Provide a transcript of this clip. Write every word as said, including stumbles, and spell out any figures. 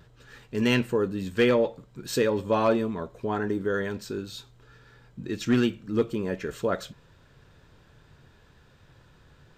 And then for these sales volume or quantity variances, it's really looking at your flex.